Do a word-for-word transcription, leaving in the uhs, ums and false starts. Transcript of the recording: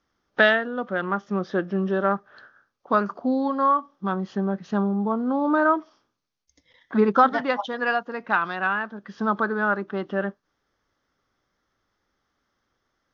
Bello, poi al massimo si aggiungerà qualcuno, ma mi sembra che siamo un buon numero. Vi ricordo di accendere la telecamera, eh, perché sennò poi dobbiamo ripetere.